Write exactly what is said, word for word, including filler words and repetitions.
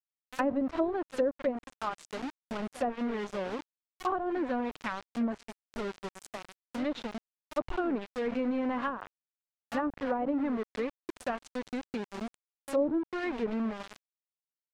I've been told that Sir Francis Austen, when seven years old, bought on his own account and must have closed with Spanish permission, a pony for a guinea and a half, and after riding him with great success for two seasons, sold him for a guinea more.